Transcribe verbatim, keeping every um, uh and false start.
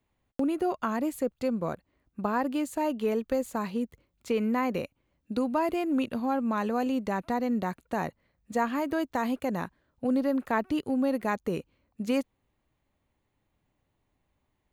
ᱩᱱᱤ ᱫᱚ ᱟᱨᱮ ᱥᱮᱯᱴᱮᱢᱵᱚᱨ ᱵᱟᱨᱜᱮᱥᱟᱭ ᱜᱮᱞᱯᱮ ᱥᱟᱹᱦᱤᱛ ᱪᱮᱱᱱᱟᱭ ᱨᱮ ᱫᱩᱵᱟᱭ ᱨᱮᱱ ᱢᱤᱫᱦᱚᱲ ᱢᱟᱞᱣᱟᱞᱤ ᱰᱟᱴᱟ ᱨᱮᱱ ᱰᱟᱠᱛᱟᱨ, ᱡᱟᱦᱟᱸᱭ ᱫᱚᱭ ᱛᱟᱦᱮᱸᱠᱟᱱᱟ ᱩᱱᱤᱨᱮᱱ ᱠᱟᱹᱴᱤᱡ ᱩᱢᱮᱨ ᱜᱟᱛᱮ ᱡᱮᱥ